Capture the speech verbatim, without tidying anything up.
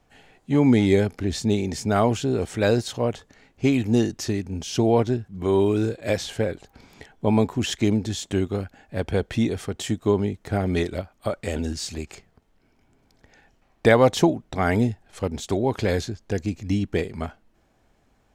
Jo mere blev sneen snavset og fladtrådt, helt ned til den sorte, våde asfalt, hvor man kunne skimte stykker af papir fra tyggegummi, karameller og andet slik. Der var to drenge fra den store klasse, der gik lige bag mig.